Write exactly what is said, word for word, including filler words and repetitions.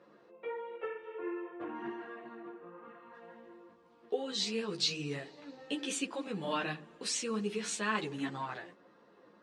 Hoje é o dia em que se comemora o seu aniversário, minha nora.